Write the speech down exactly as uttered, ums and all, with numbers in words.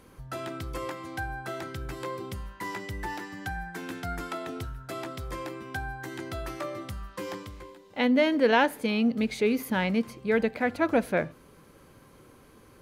And then the last thing, make sure you sign it. You're the cartographer.